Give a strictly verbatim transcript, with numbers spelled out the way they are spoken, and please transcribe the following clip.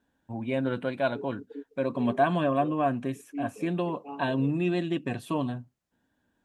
huyendo de todo el caracol. Pero como estábamos hablando antes, haciendo a un nivel de persona,